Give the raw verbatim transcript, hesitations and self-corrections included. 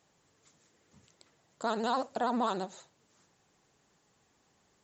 канал романов